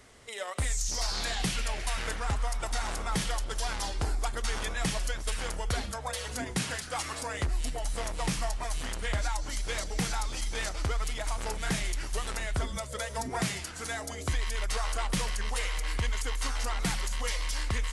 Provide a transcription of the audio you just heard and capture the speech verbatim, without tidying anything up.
International underground, underground, and I jump the ground like a million elephants, a silverback orangutan. You can't stop a train. Who wants some? Don't come unprepared. I'll be there, but when I leave there, better be a household name. Weatherman telling us it ain't gon' rain, so now we sitting in a drop top soaking wet in the silk suit trying not to sweat.